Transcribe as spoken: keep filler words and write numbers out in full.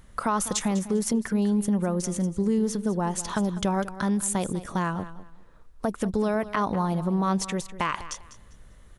Across the translucent greens and roses and blues of the west hung a dark, unsightly cloud, like the blurred outline of a monstrous bat.